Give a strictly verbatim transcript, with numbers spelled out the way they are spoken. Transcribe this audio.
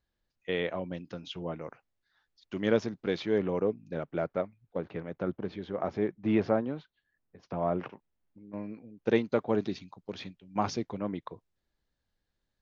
eh, aumentan su valor. Si tú miras el precio del oro, de la plata, cualquier metal precioso, hace diez años estaba al, un, un treinta a cuarenta y cinco por ciento más económico.